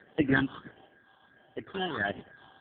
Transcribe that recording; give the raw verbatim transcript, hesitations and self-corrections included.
against the Conrad.